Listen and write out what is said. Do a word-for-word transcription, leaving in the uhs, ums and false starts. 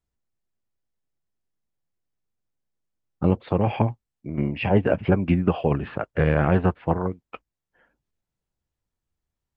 انا بصراحة مش عايز افلام جديدة خالص. آه عايز اتفرج.